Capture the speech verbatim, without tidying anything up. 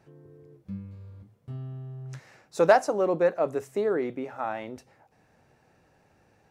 So that's a little bit of the theory behind